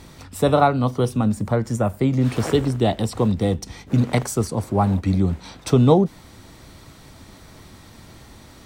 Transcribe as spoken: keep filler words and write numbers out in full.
Several Northwest municipalities are failing to service their Eskom debt in excess of one billion dollars. To note,